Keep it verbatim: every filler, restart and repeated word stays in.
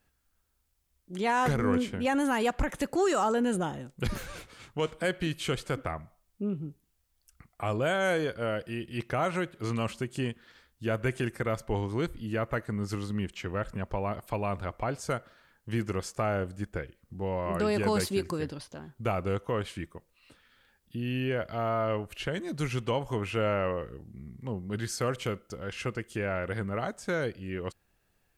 Я, я не знаю, я практикую, але не знаю. От епі щось це там. Угу. Але е, і, і кажуть, знову ж таки, я декілька разів погуглив, і я так і не зрозумів, чи верхня фаланга пальця відростає в дітей. Бо до якогось декілька... віку відростає. Так, да, до якогось віку. І е, вчені дуже довго вже ну, ресерчать, що таке регенерація, і